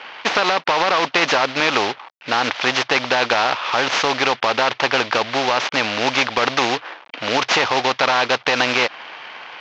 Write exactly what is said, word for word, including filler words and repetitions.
ಸಲ power outage ಆದ್ಮೇಲೂ ನಾನ್ fridge ತೆಗ್ದಾಗ ಹಳ್ಸೋಗಿರೋ ಪದಾರ್ಥಗಳ ಗಬ್ಬು ವಾಸನೆ ಮೂಗಿಗೆ ಬಡ್ದು ಮೂರ್ಛೆ ಹೋಗೋ ತರ ಆಗತ್ತೆ ನಂಗೆ.